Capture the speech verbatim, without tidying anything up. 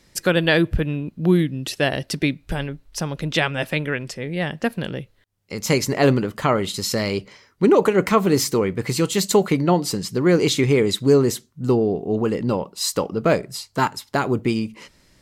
It's got an open wound there to be kind of someone can jam their finger into. Yeah, definitely. It takes an element of courage to say, we're not going to recover this story because you're just talking nonsense. The real issue here is, will this law or will it not stop the boats? That's, that would be